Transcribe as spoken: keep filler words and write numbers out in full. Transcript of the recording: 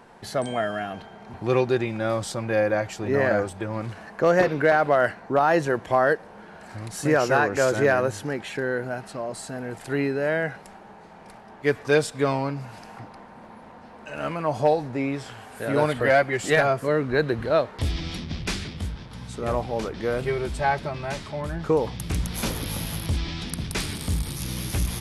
somewhere around. Little did he know someday I'd actually know yeah. what I was doing. Go ahead and grab our riser part. Let's see how sure that goes. Centered. Yeah, let's make sure that's all centered. Three there. Get this going. And I'm gonna hold these if yeah, you want to grab your stuff. Yeah, we're good to go. So that'll hold it good. Give it a tack on that corner. Cool.